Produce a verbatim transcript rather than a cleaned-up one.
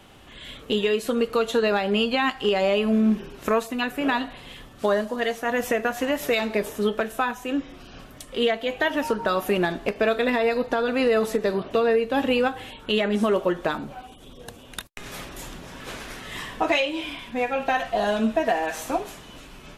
Y yo hice un bizcocho de vainilla y ahí hay un frosting al final. Pueden coger esa receta si desean, que es súper fácil. Y aquí está el resultado final. Espero que les haya gustado el video. Si te gustó, dedito arriba y ya mismo lo cortamos. Ok, voy a cortar un pedazo.